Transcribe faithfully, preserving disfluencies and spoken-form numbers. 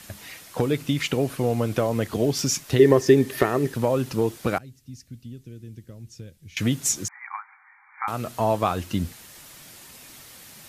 Kollektivstrafen momentan ein grosses Thema sind, Fangewalt, die breit diskutiert wird in der ganzen Schweiz. Fananwältin.